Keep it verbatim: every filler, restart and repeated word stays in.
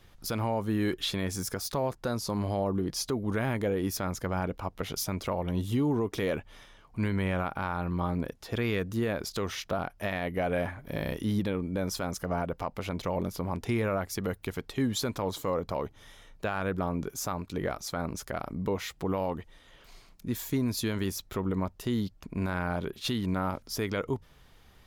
Sen har vi ju kinesiska staten som har blivit storägare i svenska värdepapperscentralen Euroclear. Och numera är man tredje största ägare eh, i den, den svenska värdepapperscentralen som hanterar aktieböcker för tusentals företag. Däribland samtliga svenska börsbolag. Det finns ju en viss problematik när Kina seglar upp